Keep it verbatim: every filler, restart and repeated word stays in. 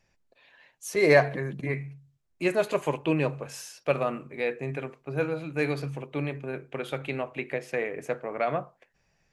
Sí, eh, eh, y es nuestro fortunio, pues, perdón, que te interrumpo, pues es, digo, es el fortunio, pues, por eso aquí no aplica ese, ese programa.